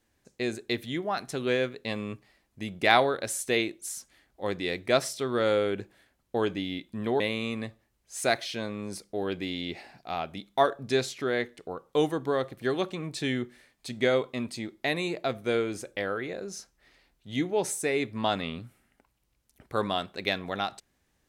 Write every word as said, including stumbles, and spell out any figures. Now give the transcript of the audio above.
is if you want to live in the Gower Estates or the Augusta Road or the North Main sections or the uh, the Art District or Overbrook, if you're looking to to go into any of those areas, you will save money per month. Again, we're not